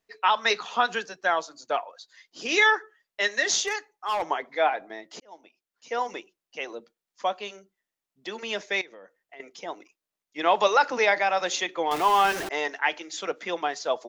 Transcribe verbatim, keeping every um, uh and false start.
I'll make hundreds of thousands of dollars. Here and this shit, oh my God, man, kill me, kill me, Caleb. Fucking do me a favor and kill me. You know, but luckily I got other shit going on and I can sort of peel myself